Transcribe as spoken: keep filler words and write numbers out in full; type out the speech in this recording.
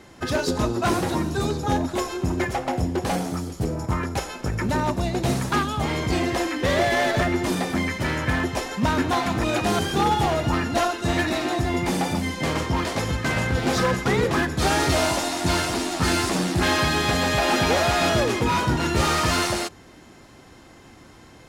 Just about to lose my cool. Now when it's out in bed, my mom will afford nothing in it. So baby, turn on.